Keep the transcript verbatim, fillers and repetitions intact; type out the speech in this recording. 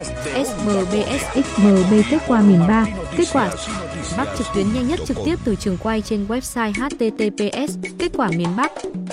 ét em bê ét ích em bê kết quả miền ba. Kết quả Bắc trực tuyến nhanh nhất trực tiếp từ trường quay trên website h t t p s kết quả miền Bắc.